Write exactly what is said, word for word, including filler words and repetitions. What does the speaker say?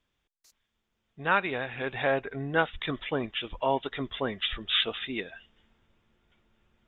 Nadia had had enough complaints of all the complaints from Sofia.